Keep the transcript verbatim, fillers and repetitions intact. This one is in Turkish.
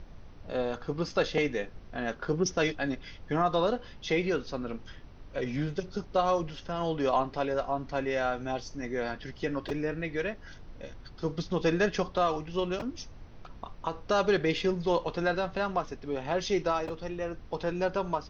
e, Kıbrıs'ta şeydi. Yani Kıbrıs'ta hani Yunan adaları şey diyordu sanırım. e, yüzde kırk daha ucuz falan oluyor Antalya'da Antalya, Mersin'e göre. Yani Türkiye'nin otellerine göre e, Kıbrıs'ın otelleri çok daha ucuz oluyormuş. Hatta böyle beş yıldızlı otellerden falan bahsetti. Böyle her şey dahil oteller otellerden bahsetti.